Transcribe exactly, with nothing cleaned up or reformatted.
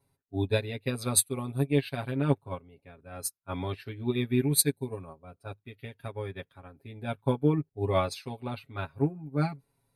او در یکی از رستوران‌های شهر نو کار می‌کرده است، اما شیوع ویروس کرونا و تطبیق قواعد قرنطینه در کابل او را از شغلش محروم و